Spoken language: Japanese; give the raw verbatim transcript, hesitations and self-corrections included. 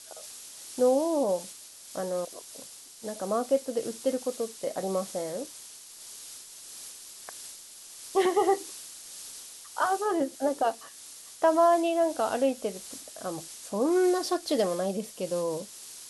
のを、あの、なんかマーケットで売ってることってありません？あ、そうです。なんか、たまになんか歩いてると、あ、もう、そんなしょっちゅうでもないですけど、